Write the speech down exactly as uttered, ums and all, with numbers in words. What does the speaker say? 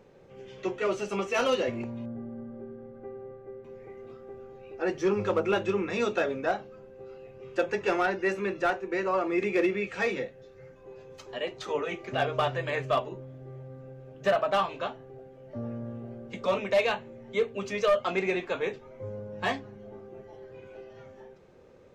तो क्या उससे समस्या हल हो जाएगी? अरे जुर्म का बदला जुर्म नहीं होता है विंदा, जब तक कि हमारे देश में जाति भेद और अमीरी गरीबी खाई है। अरे छोड़ो एक किताबें बातें महेश बाबू, जरा बताओ हमका कि कौन मिटाएगा ये ऊंच नीच और अमीर गरीब का भेद है?